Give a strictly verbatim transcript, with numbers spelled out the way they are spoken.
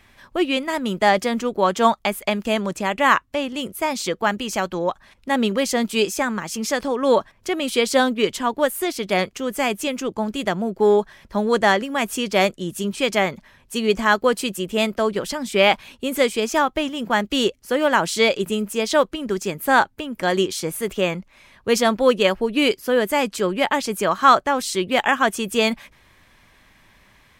位于难民的珍珠国中 S M K Mutiara 被令暂时关闭消毒。难民卫生局向马新社透露，这名学生与超过四十人住在建筑工地的木屋，同屋的另外七人已经确诊。基于他过去几天都有上学，因此学校被令关闭，所有老师已经接受病毒检测并隔离十四天。卫生部也呼吁所有在九月二十九号到十月二号期间